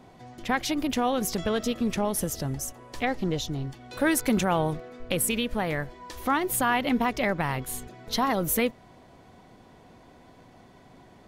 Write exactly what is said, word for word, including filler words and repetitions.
traction control and stability control systems, air conditioning, cruise control, a C D player, front side impact airbags, child safe